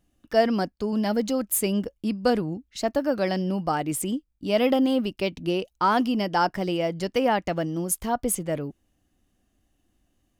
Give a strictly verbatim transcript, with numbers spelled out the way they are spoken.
ಕರ್ ಮತ್ತು ನವಜೋತ್ ಸಿಂಗ್ ಇಬ್ಬರೂ ಶತಕಗಳನ್ನು ಬಾರಿಸಿ ಎರಡನೇ ವಿಕೆಟ್‌ಗೆ ಆಗಿನ ದಾಖಲೆಯ ಜೊತೆಯಾಟವನ್ನು ಸ್ಥಾಪಿಸಿದರು.